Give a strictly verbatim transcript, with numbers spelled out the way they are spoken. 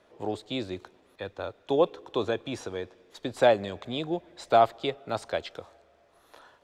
в русский язык. Это тот, кто записывает в специальную книгу ставки на скачках.